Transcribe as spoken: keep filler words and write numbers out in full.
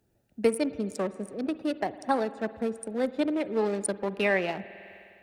Byzantine sources indicate that Telecs replaced the legitimate rulers of Bulgaria.